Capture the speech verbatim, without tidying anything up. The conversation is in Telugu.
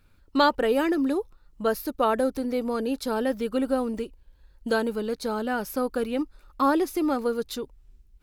మా ప్రయాణంలో బస్సు పాడవుతుందేమో అని చాలా దిగులుగా ఉంది, దానివల్ల చాలా అసౌకర్యం, ఆలస్యం అవ్వవచ్చు.